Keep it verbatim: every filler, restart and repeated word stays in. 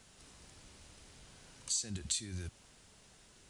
send it to the